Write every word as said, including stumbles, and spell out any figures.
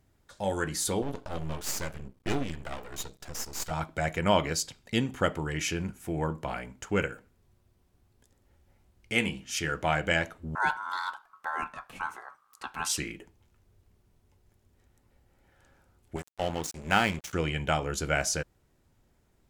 already sold almost seven billion dollars of Tesla stock back in August in preparation for buying Twitter. Any share buyback would need board approval to proceed. With almost nine trillion dollars of assets,